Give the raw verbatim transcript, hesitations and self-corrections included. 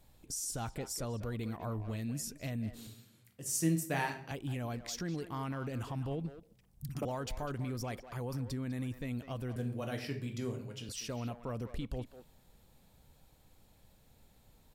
suck at celebrating our wins. And since that, I, you know, I'm extremely honored and humbled. A large part of me was like, I wasn't doing anything other than what I should be doing, which is showing up for other people.